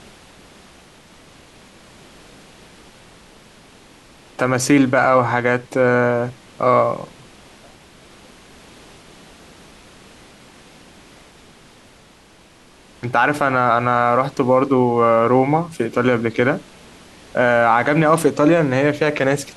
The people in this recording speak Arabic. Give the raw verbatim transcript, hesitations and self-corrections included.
تماثيل بقى وحاجات اه آه، انت عارف انا انا رحت برضو آه، روما في ايطاليا قبل كده. آه عجبني قوي في ايطاليا ان هي فيها كنائس